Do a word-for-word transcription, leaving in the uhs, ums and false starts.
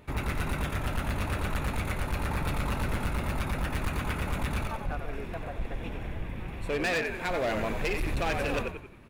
So we made a Callaway in one piece. We tried to